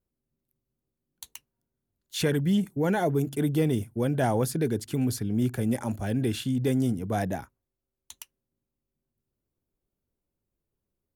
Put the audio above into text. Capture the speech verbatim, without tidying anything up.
Carbi wani abin ƙirge ne wanda wasu daga cikin Musulmi kan yi amfani da shi don yin ibada.